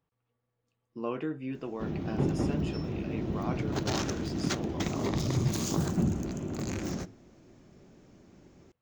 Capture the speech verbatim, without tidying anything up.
Loder viewed the work as essentially a Roger Waters solo album.